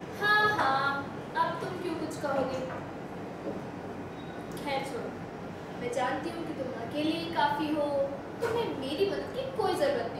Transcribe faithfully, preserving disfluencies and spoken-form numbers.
हाँ हाँ, अब तुम क्यों कुछ कहोगे? खैर छोड़ो, मैं जानती हूँ कि तुम अकेले ही काफ़ी हो, तुम्हें मेरी मदद की कोई ज़रूरत नहीं।